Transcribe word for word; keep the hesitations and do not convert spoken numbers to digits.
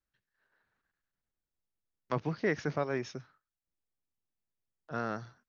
Mas por que que você fala isso? Ah.